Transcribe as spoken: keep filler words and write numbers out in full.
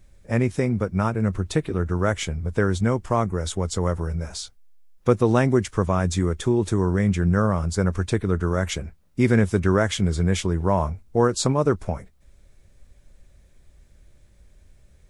anything but not in a particular direction, but there is no progress whatsoever in this. But the language provides you a tool to arrange your neurons in a particular direction, even if the direction is initially wrong, or at some other point.